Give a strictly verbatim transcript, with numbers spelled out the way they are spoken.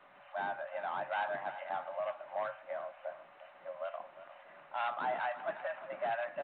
rather, you know, I'd rather have you have a little bit more skills than too little. Um, I, I put this together.